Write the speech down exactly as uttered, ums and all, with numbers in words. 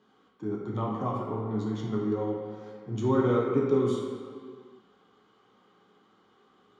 the the nonprofit organization that we all enjoy to get those